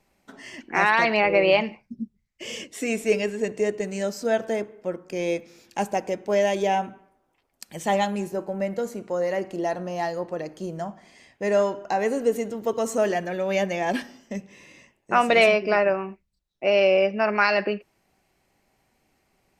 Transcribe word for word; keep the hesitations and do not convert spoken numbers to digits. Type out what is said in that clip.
Hasta Ay, mira qué que, bien. sí, sí, en ese sentido he tenido suerte porque hasta que pueda ya salgan mis documentos y poder alquilarme algo por aquí, ¿no? Pero a veces me siento un poco sola, no lo voy a negar. Es, es un Hombre, poco- claro, eh, es normal al principio